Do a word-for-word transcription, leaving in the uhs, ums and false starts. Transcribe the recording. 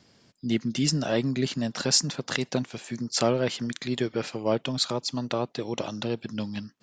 Neben diesen eigentlichen Interessenvertretern verfügen zahlreiche Mitglieder über Verwaltungsratsmandate oder andere Bindungen.